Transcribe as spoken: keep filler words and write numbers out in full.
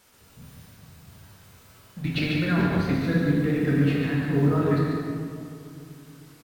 The chairman of the Central Military Commission has overall responsibility.